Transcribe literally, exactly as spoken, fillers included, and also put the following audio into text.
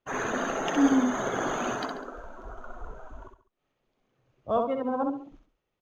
Hmm. Oke teman-teman,